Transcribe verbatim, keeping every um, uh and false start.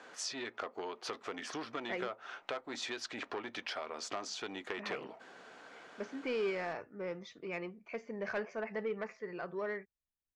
kako crkvenih službenika, tako i svjetskih političara, znanstvenika i teologa. بس انت مش يعني بتحس ان خالد صالح ده بيمثل الادوار